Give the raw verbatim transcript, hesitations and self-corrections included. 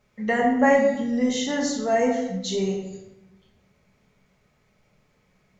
done by Lish's wife Jay.